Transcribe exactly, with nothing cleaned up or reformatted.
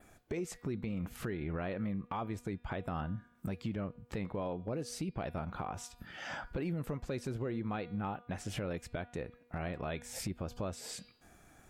basically being free, right? I mean, obviously Python, like you don't think, well, what does CPython cost? But even from places where you might not necessarily expect it, right? Like C plus plus